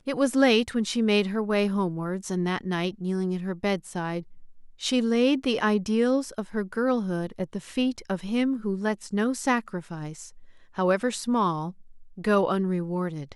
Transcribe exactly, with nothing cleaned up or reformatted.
It was late when she made her way homewards, and that night, kneeling at her bedside, she laid the ideals of her girlhood at the feet of Him who lets no sacrifice, however small, go unrewarded.